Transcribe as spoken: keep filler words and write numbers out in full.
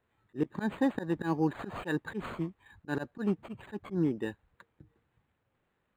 Les princesses avaient un rôle social précis dans la politique fatimide.